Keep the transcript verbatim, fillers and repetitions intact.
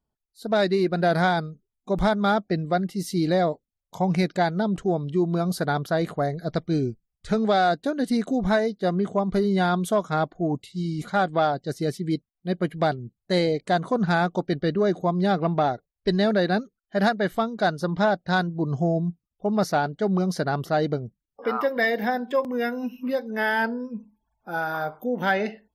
สบายดีบรรดาท่านก็ผ่านมาเป็นวันที่สี่แล้วของเหตุการณ์น้ำท่วมอยู่เมืองสนามไซแขวงอัตตปือถึงว่าเจ้าหน้าที่กู้ภัยจะมีความพยายามซอกหาผู้ที่คาดว่าจะเสียชีวิตในปัจจุบันแต่การค้นหาก็เป็นไปด้วยความยากลำบากเป็นแนวใดนั้นให้ท่านไปฟังการสัมภาษณ์ท่านบุญโฮมพมสารเจ้าเมืองสนามไซเบิ่งเป็นจังได๋ท่านเจ้าเมืองเรียกงานอ่ากู้ภัย